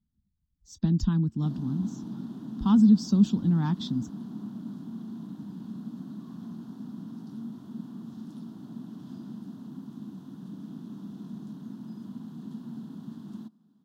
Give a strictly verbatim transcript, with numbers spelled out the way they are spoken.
Spend time with loved ones. Positive social interactions.